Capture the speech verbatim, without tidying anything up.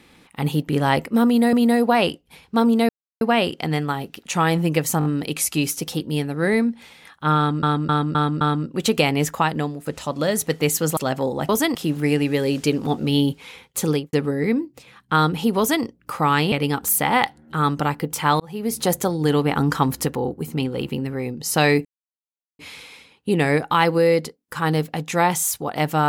And he'd be like, Mummy, no, me, no, wait. Mummy, no, wait. And then like try and think of some excuse to keep me in the room. Um, um, um, um, um, which again is quite normal for toddlers, but this was level. Like, wasn't he really, really didn't want me to leave the room. Um, he wasn't crying, getting upset, um, but I could tell he was just a little bit uncomfortable with me leaving the room. So, you know, I would kind of address whatever